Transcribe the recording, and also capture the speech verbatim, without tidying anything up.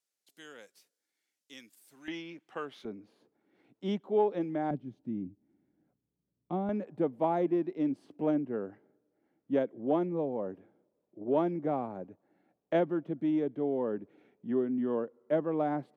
Spirit in three persons, equal in majesty, undivided in splendor, yet one Lord, one God, ever to be adored, you in your everlasting